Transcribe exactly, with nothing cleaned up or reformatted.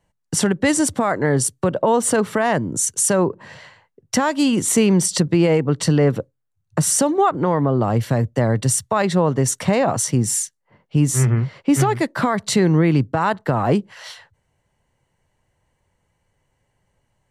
sort of business partners, but also friends. So Taggy seems to be able to live a somewhat normal life out there, despite all this chaos. He's he's mm-hmm. he's mm-hmm. like a cartoon, really bad guy.